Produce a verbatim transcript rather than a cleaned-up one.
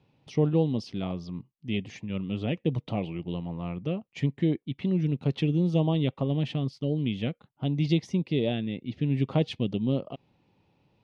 kontrollü olması lazım diye düşünüyorum özellikle bu tarz uygulamalarda. Çünkü ipin ucunu kaçırdığın zaman yakalama şansın olmayacak. Hani diyeceksin ki yani ipin ucu kaçmadı mı?